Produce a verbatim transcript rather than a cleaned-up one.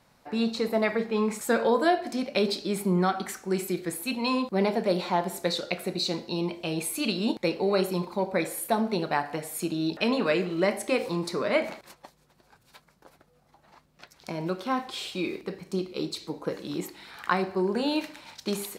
beaches and everything. So although Petite H is not exclusive for Sydney, whenever they have a special exhibition in a city, they always incorporate something about the city. Anyway, let's get into it. And look how cute the Petite H booklet is. I believe this